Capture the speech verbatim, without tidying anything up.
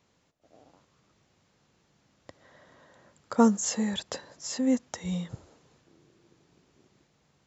концерт цветы